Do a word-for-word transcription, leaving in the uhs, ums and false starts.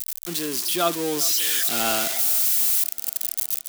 Challenges, juggles, uh,